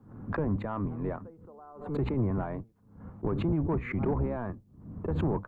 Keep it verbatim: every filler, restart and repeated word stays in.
更加明亮。这些年来，我经历过许多黑暗，但是我